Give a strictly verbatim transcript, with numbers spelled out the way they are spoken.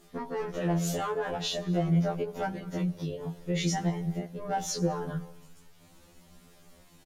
Mentre la strada lascia il Veneto entrando in Trentino, precisamente in Valsugana.